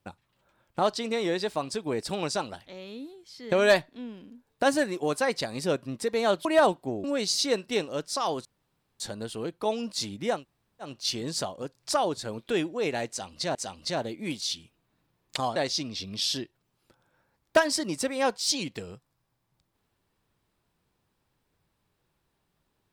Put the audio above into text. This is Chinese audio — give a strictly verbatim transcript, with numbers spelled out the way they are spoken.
然后今天有一些纺织股也冲了上来，哎，是，对不对？嗯。但是你我再讲一次，你这边要塑料股因为限电而造成的所谓供给量量减少，而造成对未来涨价涨价的预期，好、哦，在进行式。但是你这边要记得，